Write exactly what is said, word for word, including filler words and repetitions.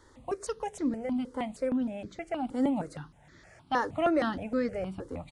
꼬치꼬치 묻는 듯한 질문이 출제가 되는 거죠. 자, 그러면 이거에 대해서도 역시